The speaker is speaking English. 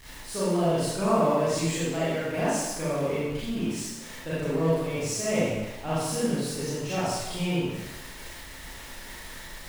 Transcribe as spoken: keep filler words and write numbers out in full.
So let us go, as you should let your guests go in peace, that the world may say, Alcinous is a just king.